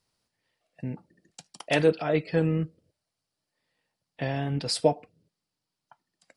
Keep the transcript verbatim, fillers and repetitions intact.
an edit icon, and a swap